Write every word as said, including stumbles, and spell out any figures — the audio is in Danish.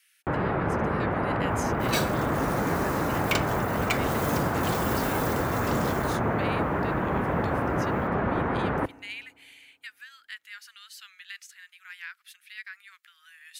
Det er altså det her med det, at øh, smage på den og dufte til den på min E M-finale. Jeg ved, at det også er noget, som landstræner Nikolaj Jakobsen flere gange jo er blevet øh,